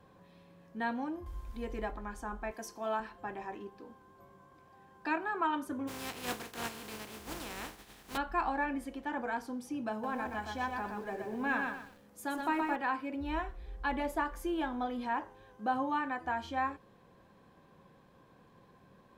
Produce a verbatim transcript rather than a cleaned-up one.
Namun, dia tidak pernah sampai ke sekolah pada hari itu. Karena malam sebelumnya ia berkelahi dengan ibunya, maka orang di sekitar berasumsi bahwa Natasha kabur dari rumah. Sampai pada akhirnya, ada saksi yang melihat bahwa Natasha